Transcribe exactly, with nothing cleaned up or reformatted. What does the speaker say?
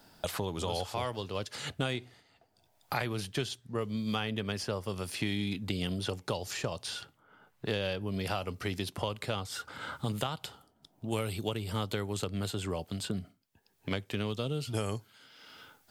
At full, it was, it was awful. Horrible to watch. Now, I was just reminding myself of a few names of golf shots uh, when we had on previous podcasts, and that where he, what he had there was a Missus Robinson. Mick, do you know what that is? No.